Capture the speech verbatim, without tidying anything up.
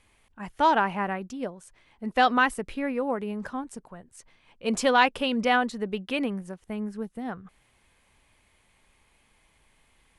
I thought I had ideals and felt my superiority in consequence, until I came down to the beginnings of things with them.